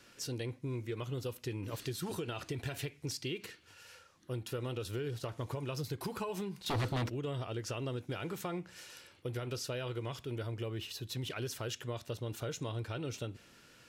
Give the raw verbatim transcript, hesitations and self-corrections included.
Und denken, wir machen uns auf, den, auf die Suche nach dem perfekten Steak. Und wenn man das will, sagt man, komm, lass uns eine Kuh kaufen. So hat mein Bruder Alexander mit mir angefangen. Und wir haben das zwei Jahre gemacht und wir haben, glaube ich, so ziemlich alles falsch gemacht, was man falsch machen kann. Und stand